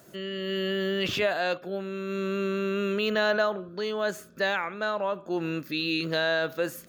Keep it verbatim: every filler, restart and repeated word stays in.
أنشأكم من الأرض واستعمركم فيها فاستعمركم